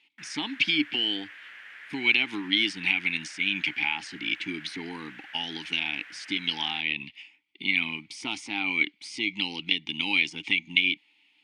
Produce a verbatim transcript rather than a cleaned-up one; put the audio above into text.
Some people, for whatever reason, have an insane capacity to absorb all of that stimuli and, you know, suss out signal amid the noise. I think Nate